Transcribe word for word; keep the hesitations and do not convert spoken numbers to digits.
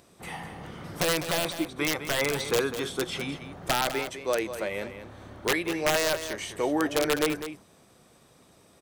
Fantastic vent fan instead of just a cheap five inch blade fan. Reading lamps or storage underneath